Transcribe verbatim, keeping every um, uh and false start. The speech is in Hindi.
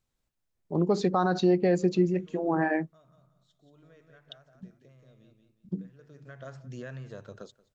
उनको सिखाना चाहिए कि ऐसी चीजें तो क्यों है। हाँ हाँ, स्कूल में इतना टास्क देते हैं अभी, पहले तो इतना टास्क दिया नहीं जाता था।